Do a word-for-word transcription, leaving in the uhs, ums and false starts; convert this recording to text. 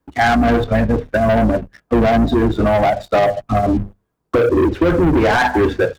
cameras, any of the film and the lenses and all that stuff. Um, but it's working with the actors that's